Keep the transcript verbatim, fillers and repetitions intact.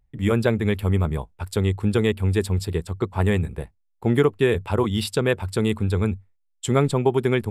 위원장 등을 겸임하며 박정희 군정의 경제정책에 적극 관여했는데 공교롭게 바로 이 시점에 박정희 군정은 중앙정보부 등을